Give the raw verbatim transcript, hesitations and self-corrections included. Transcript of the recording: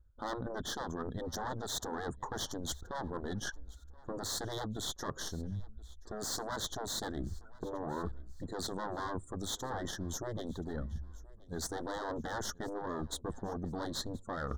Ham and the children enjoyed the story of Christian's pilgrimage from the city of destruction to the celestial city the more because of her love for the story she was reading to them as they lay on bearskin robes before the blazing fire.